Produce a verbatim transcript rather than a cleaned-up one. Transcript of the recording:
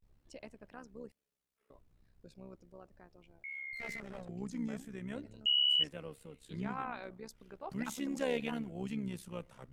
Это как раз было. То есть мы вот была такая тоже. 오직 예수 되면 제자로서 증인됩니다. 불신자에게는 오직 예수가 답이